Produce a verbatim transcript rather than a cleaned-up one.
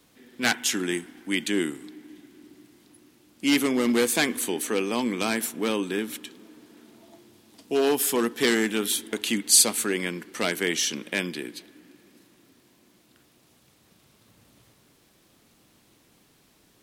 Naturally, we do. Even when we're thankful for a long life well lived, or for a period of acute suffering and privation ended.